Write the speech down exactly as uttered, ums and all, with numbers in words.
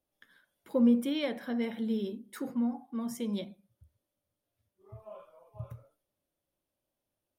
Prométhée, à travers les tourments, m'enseignait